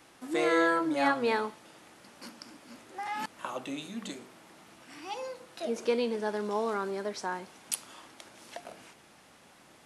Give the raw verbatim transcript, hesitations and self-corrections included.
Fair meow meow. How do you do? He's getting his other molar on the other side.